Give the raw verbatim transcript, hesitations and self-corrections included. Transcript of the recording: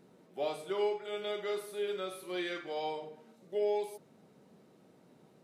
возлюбленного Сына Своего, Господа.